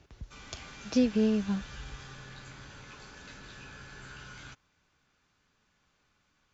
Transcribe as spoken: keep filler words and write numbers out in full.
дивеево